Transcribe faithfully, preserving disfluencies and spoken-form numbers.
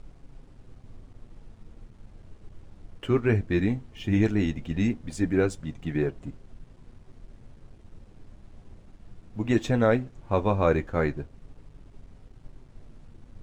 Tur rehberi şehirle ilgili bize biraz bilgi verdi. Bu geçen ay hava harikaydı.